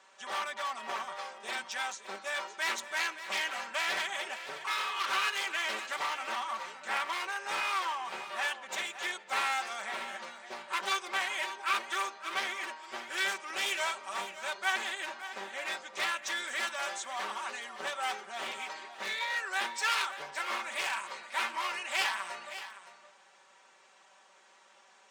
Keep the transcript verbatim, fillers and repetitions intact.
You wanna go no more? They're just the best band in the land. Oh, honey, lady, come on along, come on along. Let me take you by the hand. I'm to the man, I'm to the man. He's the leader of the band. And if you can't you hear that Swanee River play, hey, Rector, come on here, come on in here.